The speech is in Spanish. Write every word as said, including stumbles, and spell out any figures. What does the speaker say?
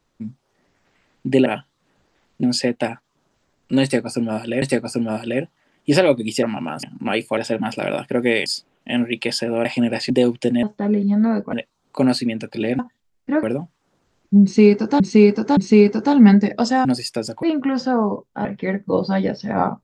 de la no sé, ta, no estoy acostumbrado a leer, estoy acostumbrado a leer, y es algo que quisiera más, no hay fuera hacer más, la verdad. Creo que es enriquecedor la generación de obtener está leyendo de conocimiento que leer, ¿de acuerdo? Sí, total, sí, total, sí, totalmente. O sea, no sé si estás de acuerdo. Incluso cualquier cosa, ya sea